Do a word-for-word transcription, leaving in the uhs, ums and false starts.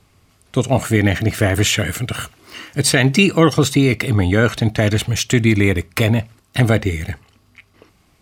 tot ongeveer negentien vijfenzeventig. Het zijn die orgels die ik in mijn jeugd en tijdens mijn studie leerde kennen en waarderen.